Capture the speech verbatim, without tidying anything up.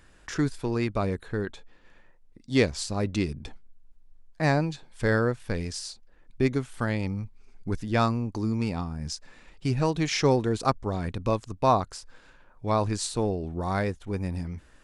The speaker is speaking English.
truthfully by a curt, "Yes, I did." And, fair of face, big of frame, with young, gloomy eyes, he held his shoulders upright above the box while his soul writhed within him.